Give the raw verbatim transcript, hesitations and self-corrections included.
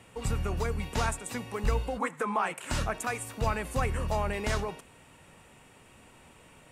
Of the way we blast a supernova with the mic, a tight squad in flight on an aeroplane.